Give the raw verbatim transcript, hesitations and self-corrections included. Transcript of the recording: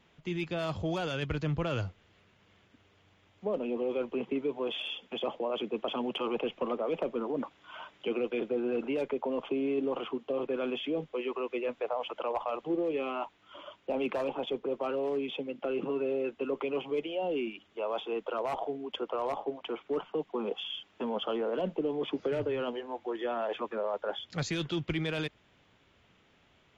Típica jugada de pretemporada. Bueno, yo creo que al principio pues esa jugada se te pasa muchas veces por la cabeza, pero bueno, yo creo que desde el día que conocí los resultados de la lesión, pues yo creo que ya empezamos a trabajar duro, ya, ya mi cabeza se preparó y se mentalizó de, de lo que nos venía, y, y a base de trabajo, mucho trabajo, mucho esfuerzo, pues hemos salido adelante, lo hemos superado y ahora mismo pues ya es lo que va atrás. ¿Ha sido tu primera lesión?